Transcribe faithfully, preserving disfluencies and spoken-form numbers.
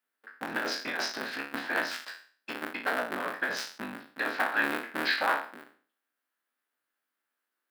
Das erste Filmfest im Nordwesten der Vereinigten Staaten.